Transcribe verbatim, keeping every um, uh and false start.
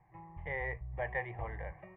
a battery holder.